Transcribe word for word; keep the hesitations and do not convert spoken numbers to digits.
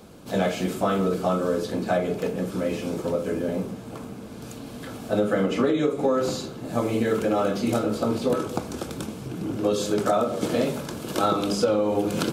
and actually find where the condor is, can tag it, get information for what they're doing. And then for amateur radio, of course, how many here have been on a T hunt of some sort? Most of the crowd, okay. Um, so